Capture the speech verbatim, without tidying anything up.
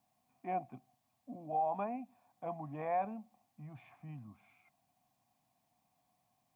entre o homem, a mulher e os filhos.